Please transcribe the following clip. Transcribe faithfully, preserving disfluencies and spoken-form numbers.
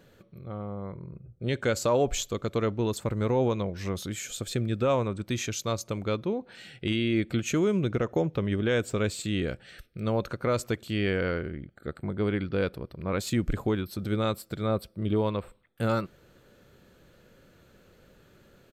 некое сообщество, которое было сформировано уже еще совсем недавно, в две тысячи шестнадцатом году, и ключевым игроком там является Россия. Но вот как раз-таки, как мы говорили до этого, там на Россию приходится двенадцать-тринадцать миллионов